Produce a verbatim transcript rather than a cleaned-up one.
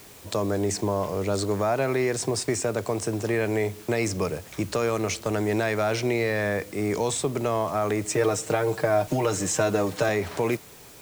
O tome nismo razgovarali jer smo svi sada koncentrirani na izbore. I to je ono što nam je najvažnije i osobno, ali i cijela stranka ulazi sada u taj politički